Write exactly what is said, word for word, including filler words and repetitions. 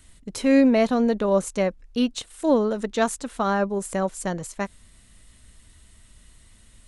The two met on the doorstep, each full of a justifiable self-satisfaction.